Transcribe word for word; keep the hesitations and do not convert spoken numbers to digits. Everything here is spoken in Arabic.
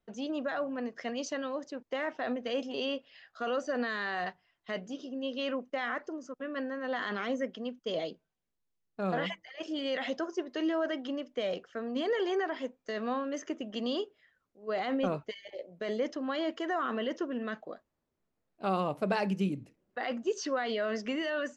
اديني بقى وما نتخانقش انا واختي وبتاع. فقامت قالت لي ايه، خلاص انا هديكي جنيه غيره وبتاع. قعدت مصممه ان انا لا، انا عايزه الجنيه بتاعي. اه. فراحت قالت لي، راحت اختي بتقول لي هو ده الجنيه بتاعك. فمن هنا لهنا راحت ماما مسكت الجنيه وقامت اه. بلته ميه كده وعملته بالمكوه. اه فبقى جديد. بقى جديد شويه، هو مش جديد قوي،